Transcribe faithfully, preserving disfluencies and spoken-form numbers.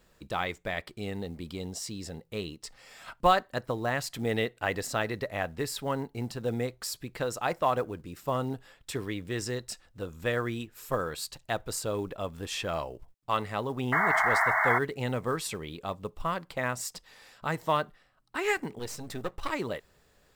dive back in and begin season eight. But at the last minute, I decided to add this one into the mix because I thought it would be fun to revisit the very first episode of the show. On Halloween, which was the third anniversary of the podcast, I thought I hadn't listened to the pilot.